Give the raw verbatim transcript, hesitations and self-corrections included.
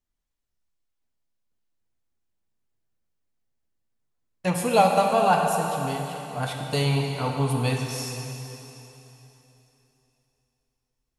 Eu fui lá, eu tava lá recentemente. Acho que tem alguns meses.